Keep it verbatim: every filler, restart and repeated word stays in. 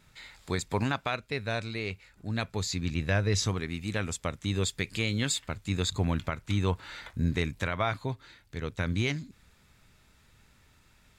pues por una parte darle una posibilidad de sobrevivir a los partidos pequeños, partidos como el Partido del Trabajo, pero también